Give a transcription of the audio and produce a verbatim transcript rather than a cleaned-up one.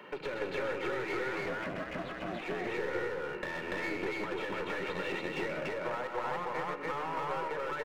Lieutenant George Radio, and this much information is you. Right, well, I don't know, I'll get my